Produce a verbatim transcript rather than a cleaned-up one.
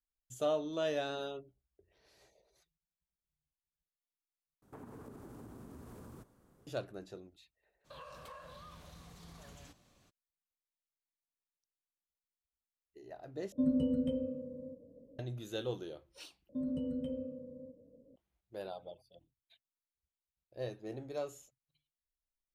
Sallayan. Bir şarkıdan çalınmış. Ya beş hani güzel oluyor. Beraber sonra. Evet benim biraz